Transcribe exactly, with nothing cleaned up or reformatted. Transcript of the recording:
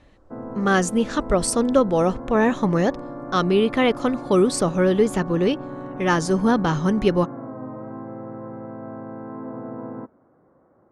মাজনিশা প্ৰচণ্ড বৰফ পৰাৰ সময়ত আমেৰিকাৰ এখন সৰু চহৰলৈ যাবলৈ ৰাজহুৱা বাহন ব্যৱহাৰ